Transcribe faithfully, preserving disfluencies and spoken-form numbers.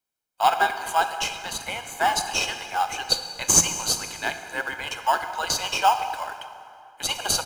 Automatically find the cheapest and fastest shipping options and seamlessly connect with every major marketplace and shopping cart. There's even a